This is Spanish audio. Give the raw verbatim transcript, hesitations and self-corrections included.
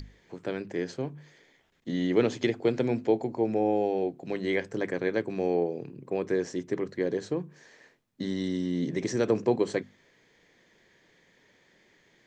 justamente eso. Y bueno, si quieres cuéntame un poco cómo, cómo llegaste a la carrera, cómo, cómo te decidiste por estudiar eso y de qué se trata un poco. O sea,